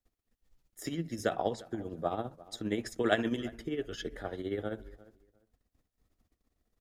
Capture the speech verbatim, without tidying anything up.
Ziel dieser Ausbildung war zunächst wohl eine militärische Karriere.